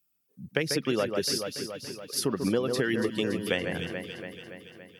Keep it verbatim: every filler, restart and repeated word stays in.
basically like this sort of military-looking van.